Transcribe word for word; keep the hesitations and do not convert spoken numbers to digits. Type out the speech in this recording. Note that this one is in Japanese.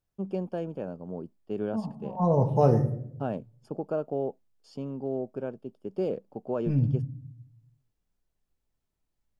探検隊みたいなのがもう行ってるらしくて、ああ、はい。はい、そこからこう信号を送られてきてて、ここは行けうん。